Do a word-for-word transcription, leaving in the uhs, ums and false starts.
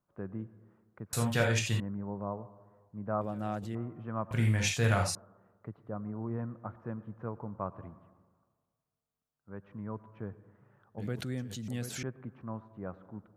Vtedy, keď som ťa ešte nemiloval, mi dáva nádej, že ma príjmeš teraz, keď ťa milujem a chcem ti celkom patriť. Večný Otče, obetujem ti dnes všetky čnosti a skutky,